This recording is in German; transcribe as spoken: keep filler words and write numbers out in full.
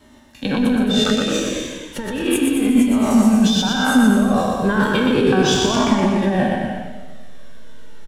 In unserem Gespräch verrät sie, wie sie aus dem schwarzen Loch nach in ihrer Sportkarriere